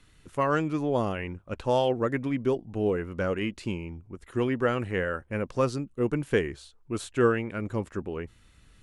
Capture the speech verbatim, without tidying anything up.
Far into the line, a tall, ruggedly built boy of about eighteen, with curly brown hair and a pleasant, open face, was stirring uncomfortably.